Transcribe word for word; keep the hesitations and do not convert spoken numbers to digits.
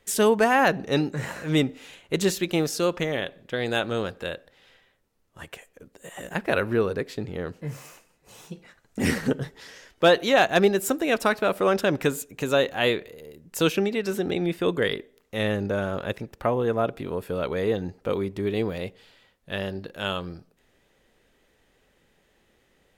so bad. And I mean, it just became so apparent during that moment that, like, I've got a real addiction here. But yeah, I mean, it's something I've talked about for a long time because because I, I social media doesn't make me feel great. And uh, I think probably a lot of people feel that way, and but we do it anyway. And um,